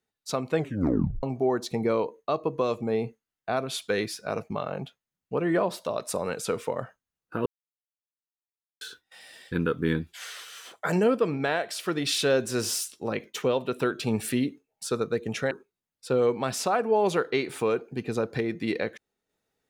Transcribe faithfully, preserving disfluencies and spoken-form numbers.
So I'm thinking longboards can go up above me, out of space, out of mind. What are y'all's thoughts on it so far? How end up being? I know the max for these sheds is like twelve to thirteen feet so that they can train. So my sidewalls are eight foot because I paid the extra.